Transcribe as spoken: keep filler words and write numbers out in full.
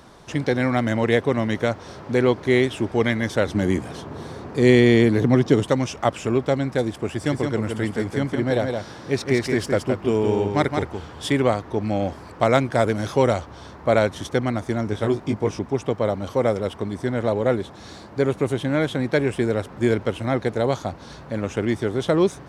Sin tener una memoria económica de lo que suponen esas medidas. Eh, les hemos dicho que estamos absolutamente a disposición porque, porque nuestra intención primera, primera es que es este, este estatuto, estatuto marco, marco sirva como palanca de mejora para el Sistema Nacional de Salud y, por supuesto, para mejora de las condiciones laborales de los profesionales sanitarios y, de las, y del personal que trabaja en los servicios de salud.